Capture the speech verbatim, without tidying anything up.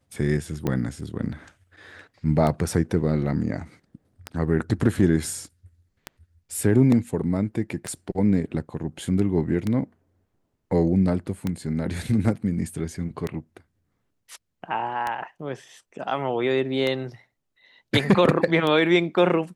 Sí, esa es buena, esa es buena. Va, pues ahí te va la mía. A ver, ¿qué prefieres? ¿Ser un informante que expone la corrupción del gobierno o un alto funcionario en una administración corrupta? Ah, pues ah, me voy a ir bien, bien corrupto, me voy a ir bien corrupto.